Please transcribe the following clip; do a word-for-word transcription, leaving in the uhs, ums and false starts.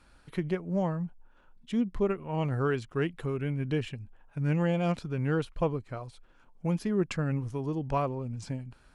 It could get warm. Jude put on her his greatcoat in addition, and then ran out to the nearest public house, whence he returned with a little bottle in his hand.